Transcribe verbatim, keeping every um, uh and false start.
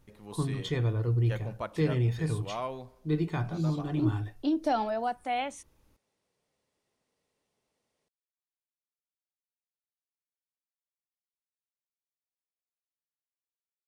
que você conduceva la rubrica Teneri e Feroci, dedicata al mondo animale. Então, eu até...